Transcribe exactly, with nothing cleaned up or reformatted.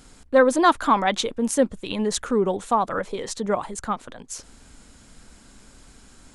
There was enough comradeship and sympathy in this crude old father of his to draw his confidence.